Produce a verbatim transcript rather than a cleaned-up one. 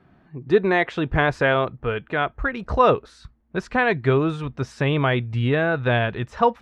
Didn't actually pass out, but got pretty close. This kind of goes with the same idea that it's helpful